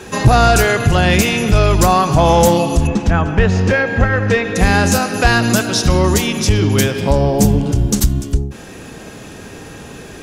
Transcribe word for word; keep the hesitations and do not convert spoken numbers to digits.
Putter playing the wrong hole. Now Mister Perfect has a fat lip, a story to withhold.